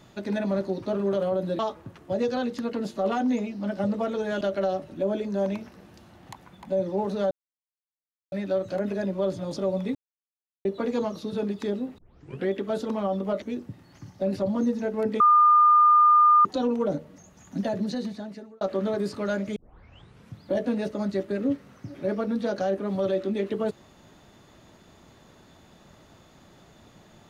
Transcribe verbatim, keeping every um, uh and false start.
కింద మనకు ఉత్తర్వులు కూడా రావడం జరిగింది. పది ఎకరాలు ఇచ్చినటువంటి స్థలాన్ని మనకు అందుబాటులోకి చేయాలి. అక్కడ లెవెలింగ్ కానీ రోడ్స్ కానీ కరెంట్ కానీ ఇవ్వాల్సిన అవసరం ఉంది. ఇప్పటికే మాకు సూచనలు ఇచ్చారు. ఎయిటీ పర్సెంట్ మనం అందుబాటుకి దానికి సంబంధించినటువంటి ఉత్తర్వులు కూడా అంటే అడ్మినిస్ట్రేషన్ శాంక్షన్ కూడా తొందరగా తీసుకోవడానికి ప్రయత్నం చేస్తామని చెప్పారు. రేపటి నుంచి ఆ కార్యక్రమం మొదలవుతుంది. ఎట్టి